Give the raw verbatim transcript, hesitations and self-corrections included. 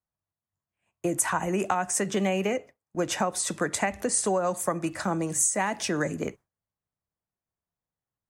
It's highly oxygenated, which helps to protect the soil from becoming saturated.